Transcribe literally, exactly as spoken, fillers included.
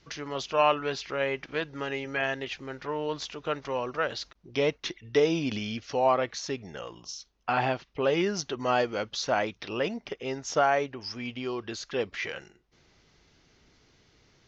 You must always trade with money management rules to control risk. Get daily forex signals. I have placed my website link inside video description.